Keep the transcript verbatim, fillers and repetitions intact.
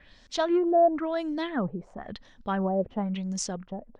"Shall you learn drawing now?" he said, by way of changing the subject.